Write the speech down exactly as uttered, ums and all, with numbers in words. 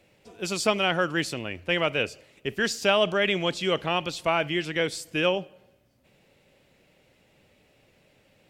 This is something I heard recently. Think about this. If you're celebrating what you accomplished five years ago still,